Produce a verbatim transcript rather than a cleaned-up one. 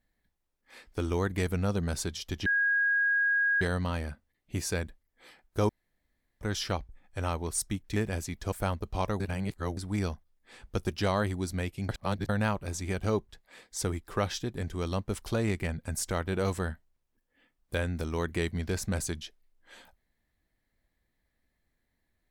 The Lord gave another message to Jeremiah. He said, "Go to the potter's shop, and I will speak to it as he told." Found the potter would hang it over his wheel, but the jar he was making did not turn out as he had hoped, so he crushed it into a lump of clay again and started over. Then the Lord gave me this message.